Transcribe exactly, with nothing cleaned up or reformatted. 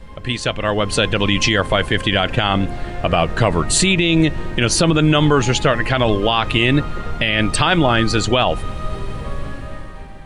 A piece up on our website, W G R five fifty dot com, about covered seating. You know, some of the numbers are starting to kind of lock in, and timelines as well.